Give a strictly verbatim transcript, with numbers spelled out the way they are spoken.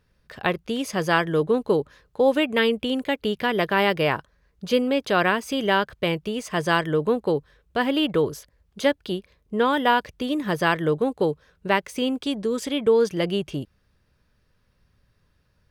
अड़तीस हजार लोगों को कोविड नाइनटीन का टीका लगाया गया, जिनमें चौरासी लाख पैंतीस हजार लोगों को पहली डोज़ जबकि नौ लाख तीन हजार लोगों को वैक्सीन की दूसरी डोज़ लगी थी।